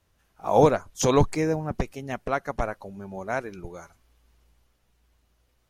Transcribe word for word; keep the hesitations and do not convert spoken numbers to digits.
Ahora solo queda una pequeña placa para conmemorar el lugar.